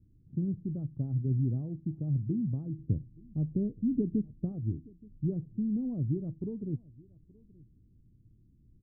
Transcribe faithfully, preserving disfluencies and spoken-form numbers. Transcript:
chance da carga viral ficar bem baixa, até indetectável, e assim não haver a progressão